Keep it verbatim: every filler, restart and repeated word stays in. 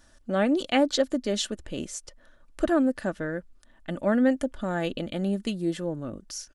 Line the edge of the dish with paste, put on the cover, and ornament the pie in any of the usual modes.